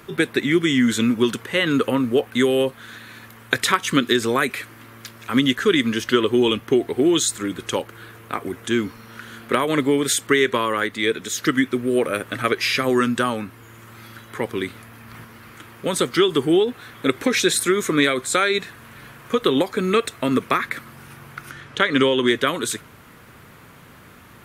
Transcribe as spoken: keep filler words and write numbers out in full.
The bit that you'll be using will depend on what your attachment is like. I mean, you could even just drill a hole and poke a hose through the top. That would do. But I want to go with a spray bar idea to distribute the water and have it showering down properly. Once I've drilled the hole, I'm going to push this through from the outside, put the locking nut on the back, tighten it all the way down to